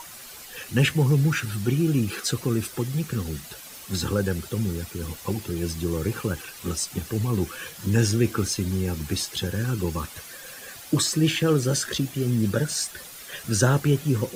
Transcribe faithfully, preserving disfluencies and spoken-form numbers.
Než mohl muž v brýlích cokoliv podniknout, vzhledem k tomu, jak jeho auto jezdilo rychle, vlastně pomalu, nezvykl si nijak bystře reagovat, uslyšel zaskřípění brzd, v zápětí ho